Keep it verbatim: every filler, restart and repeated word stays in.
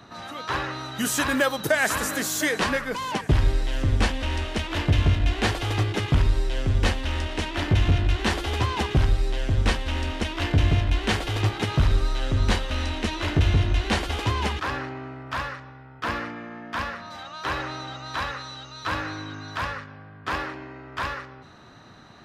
You should have never passed us this shit, nigga.